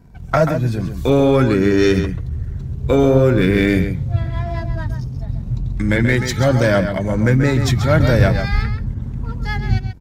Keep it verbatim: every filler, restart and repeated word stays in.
아들 좀 올레 올레 Mehmet çıkar da yap ama Mehmet çıkar da yap.